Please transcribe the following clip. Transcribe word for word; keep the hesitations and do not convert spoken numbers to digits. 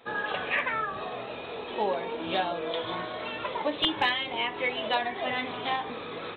Poor Joe. Was she fine after you got her put on the stuff?